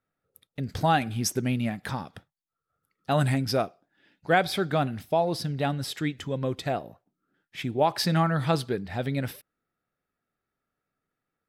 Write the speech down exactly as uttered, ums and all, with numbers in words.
implying he's the maniac cop. Ellen hangs up, grabs her gun, and follows him down the street to a motel. She walks in on her husband having an affair.